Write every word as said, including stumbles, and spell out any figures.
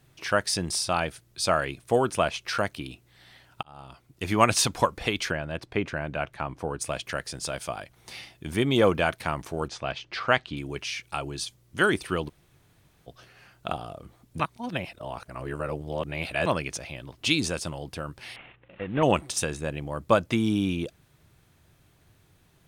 Treks in Sci, sorry, forward slash Trekkie. Uh, if you want to support Patreon, that's patreon.com forward slash Treks in Sci-Fi. Vimeo.com forward slash Trekkie, which I was very thrilled. Uh, I don't think it's a handle. Geez, that's an old term. No one says that anymore. But the